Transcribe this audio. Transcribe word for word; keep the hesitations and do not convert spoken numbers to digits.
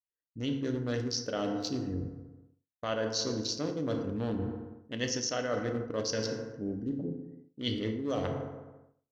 nem pelo magistrado civil. Para a dissolução do matrimônio, é necessário haver um processo público e regular,